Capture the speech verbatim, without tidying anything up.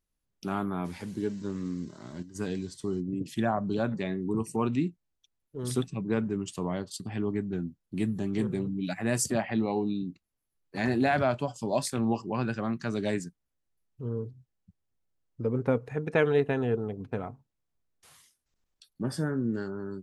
لا انا بحب جدا اجزاء الستوري دي في لعب بجد، يعني جول اوف وار دي مم. قصتها بجد مش طبيعيه، قصتها حلوه جدا جدا جدا، مم. والاحداث فيها حلوه وال... يعني اللعبه تحفه اصلا، واخ- واخده كمان كذا جايزه. مم. طب انت بتحب تعمل ايه تاني غير انك بتلعب؟ مثلا